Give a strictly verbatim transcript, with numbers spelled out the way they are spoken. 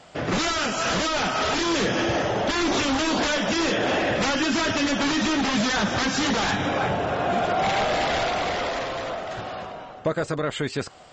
Раз, два, три. Путин, уходи. Мы обязательно победим, друзья. Спасибо. Пока собравшиеся